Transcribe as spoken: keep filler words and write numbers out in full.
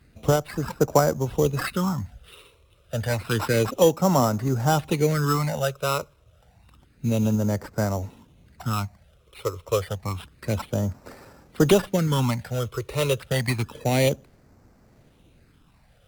Perhaps it's the quiet before the storm. And Tesla says, oh, come on, do you have to go and ruin it like that? And then in the next panel, uh, sort of close-up of Tess saying, for just one moment, can we pretend it's maybe the quiet